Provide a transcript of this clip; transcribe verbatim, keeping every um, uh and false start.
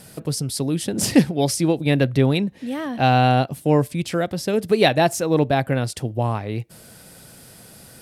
up with some solutions. We'll see what we end up doing yeah. uh, for future episodes. But yeah, that's a little background as to why